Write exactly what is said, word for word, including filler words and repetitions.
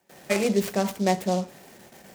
discussed matter